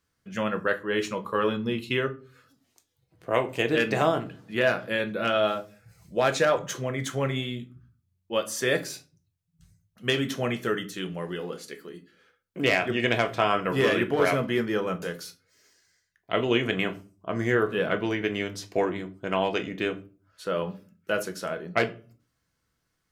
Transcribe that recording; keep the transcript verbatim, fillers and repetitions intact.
join a recreational curling league here. Bro, get it and, done. Yeah, and uh, watch out twenty twenty, what, six? Maybe twenty thirty-two more realistically. Yeah, you're, you're going to have time to yeah, really... Yeah, your boy's going to be in the Olympics. I believe in you. I'm here. Yeah. I believe in you and support you in all that you do. So, that's exciting. I